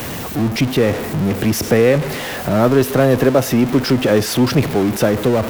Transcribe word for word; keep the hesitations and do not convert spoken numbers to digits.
určite neprispeje. A na druhej strane treba si vypočuť aj slušných policajtov a